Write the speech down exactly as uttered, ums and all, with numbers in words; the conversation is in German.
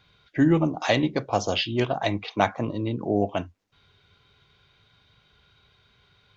spüren einige Passagiere ein Knacken in den Ohren.